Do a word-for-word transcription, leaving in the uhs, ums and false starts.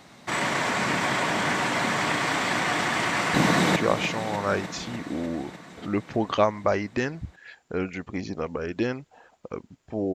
Situation en Haïti où le programme Biden, euh, du président Biden, euh, pour